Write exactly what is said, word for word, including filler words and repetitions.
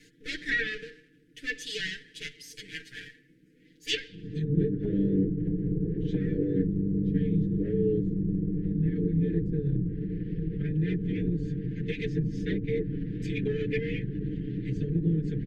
macaron, tortilla, chips, and air fryer. So yeah. We went home, showered, changed clothes, and now we're headed to my nephew's. I think it's his second T-ball game, and so we're going to